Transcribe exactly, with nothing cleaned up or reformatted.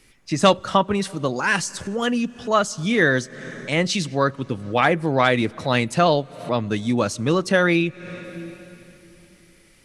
She's helped companies for the last twenty plus years, and she's worked with a wide variety of clientele from the U S military,